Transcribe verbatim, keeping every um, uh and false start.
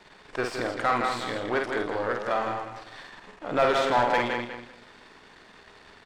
this, you know, comes, you know, with Google Earth. Um, another small thing